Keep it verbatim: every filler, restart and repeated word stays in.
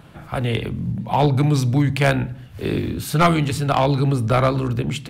hani algımız buyken e, sınav öncesinde algımız daralır demiştik.